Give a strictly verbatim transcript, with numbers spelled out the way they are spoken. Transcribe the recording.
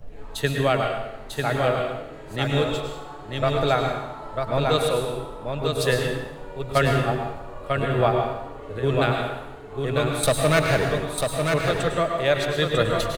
छिंदवाड़ा छिंदवाड़ा नीमुच रतलाम मंदसौर मंदसौर खंडवा खंडवा गुना गुना सतना ठारे सतना छोट छोट एयर स्ट्रिप रही।